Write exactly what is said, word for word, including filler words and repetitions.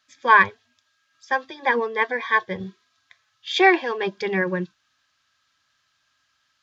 Sly. Something that will never happen. Sure he'll make dinner when